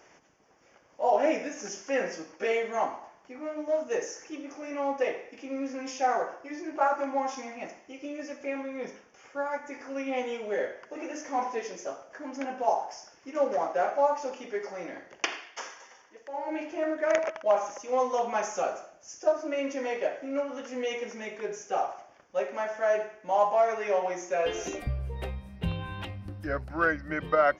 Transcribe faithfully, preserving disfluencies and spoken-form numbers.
Oh, hey, this is Finn's with Bay Rum. You're going to love this. Keep it clean all day. You can use it in the shower. Use it in the bathroom washing your hands. You can use it family use. Practically anywhere. Look at this competition stuff. It comes in a box. You don't want that box, so keep it cleaner. You follow me, camera guy? Watch this. You want to love my suds. Stuff's made in Jamaica. You know the Jamaicans make good stuff. Like my friend Ma Barley always says. It brings me back